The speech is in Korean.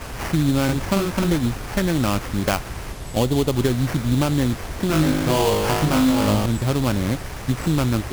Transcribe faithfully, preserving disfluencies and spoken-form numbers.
이만 천삼백이십팔 명이 나왔습니다. 어제보다 무려 이십이만 명이 폭증하면서 사십만 명을 넘은 하루 만에 육십만 명대